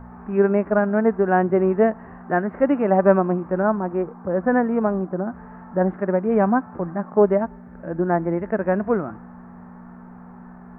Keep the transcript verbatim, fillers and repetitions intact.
තීරණය කරන්න ඕනේ දුලාංජනීද ධනුෂ්කද කියලා. හැබැයි මම හිතනවා මගේ පර්සනලි මම හිතනවා ධනුෂ්කට වැඩිය යමක් පොඩ්ඩක් හෝ දෙයක් දුලාංජනීට කරගන්න පුළුවන්.